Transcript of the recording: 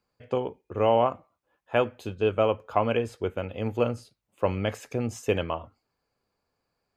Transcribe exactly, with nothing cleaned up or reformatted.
Beto Roa helped to develop comedies with an influence from Mexican cinema.